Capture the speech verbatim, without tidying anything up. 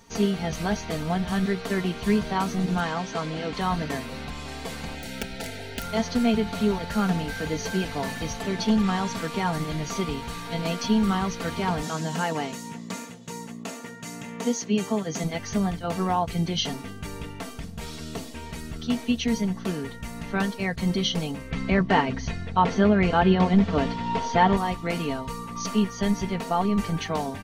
C has less than one hundred thirty-three thousand miles on the odometer. Estimated fuel economy for this vehicle is thirteen miles per gallon in the city, and eighteen miles per gallon on the highway. This vehicle is in excellent overall condition. Key features include front air conditioning, airbags, auxiliary audio input, satellite radio, speed-sensitive volume control,